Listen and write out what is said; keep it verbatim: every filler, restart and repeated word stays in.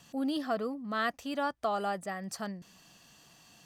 उनीहरू माथि र तल जान्छन्।